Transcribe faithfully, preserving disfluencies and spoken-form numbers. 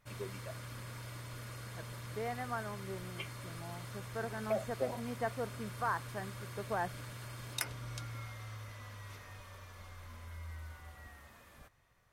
tipo di te. Bene, ma non benissimo. Cioè, spero che non siate finiti a torti in faccia in tutto questo.